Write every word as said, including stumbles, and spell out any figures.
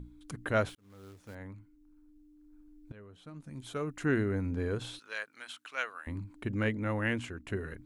the custom of the thing. There was something so true in this that Miss Clevering could make no answer to it.